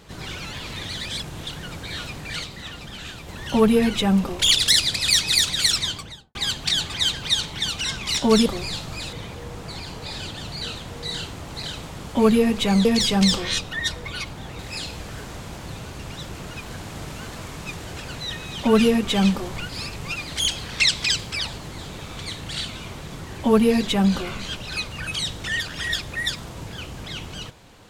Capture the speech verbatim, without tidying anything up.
Audio Jungle. Audio. Audio Jungle Jungle. Audio Jungle. Audio Jungle.